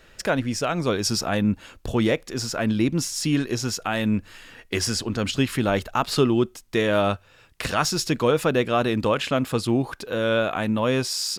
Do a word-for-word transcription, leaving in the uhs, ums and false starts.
Ich weiß gar nicht, wie ich sagen soll. Ist es ein Projekt? Ist es ein Lebensziel? Ist es ein, ist es unterm Strich vielleicht absolut der krasseste Golfer, der gerade in Deutschland versucht, äh, ein neues